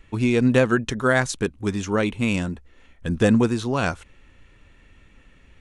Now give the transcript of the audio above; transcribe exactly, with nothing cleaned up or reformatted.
He endeavored to grasp it with his right hand, and then with his left.